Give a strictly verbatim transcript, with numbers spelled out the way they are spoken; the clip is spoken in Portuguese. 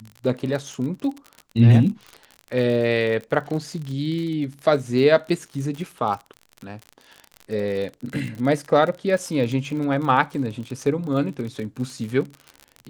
daquele assunto, uhum. né? É, para conseguir fazer a pesquisa de fato, né? É, mas claro que assim, a gente não é máquina, a gente é ser humano, então isso é impossível.